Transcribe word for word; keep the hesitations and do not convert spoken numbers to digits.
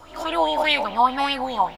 คุยดูคุยกับพ่อแม่กูหน่อย